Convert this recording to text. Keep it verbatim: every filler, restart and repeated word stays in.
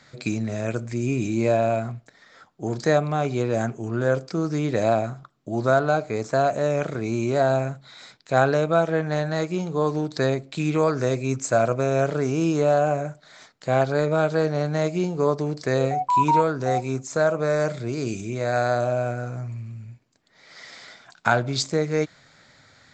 ekin erdia. Urte amaieran ulertu dira, udalak eta herria, kale barrenen egingo dute kiroldegitzar berria. Kale barrenen egingo dute kiroldegitzar berria. Albiste gehi